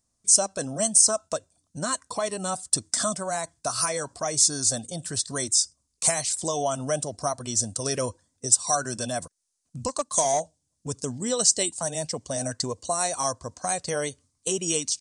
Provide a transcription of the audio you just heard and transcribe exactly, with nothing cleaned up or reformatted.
up and rents up, but not quite enough to counteract the higher prices and interest rates. Cash flow on rental properties in Toledo is harder than ever. Book a call with the Real Estate Financial Planner to apply our proprietary eighty-eight